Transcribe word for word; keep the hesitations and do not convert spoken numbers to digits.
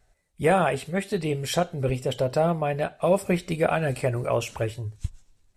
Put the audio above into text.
Ja, ich möchte dem Schattenberichterstatter meine aufrichtige Anerkennung aussprechen.